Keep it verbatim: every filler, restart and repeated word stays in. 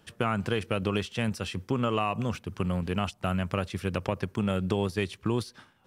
paisprezece ani, treisprezece, adolescența și până la, nu știu până unde, n-aș da neapărat cifre, dar poate până douăzeci plus,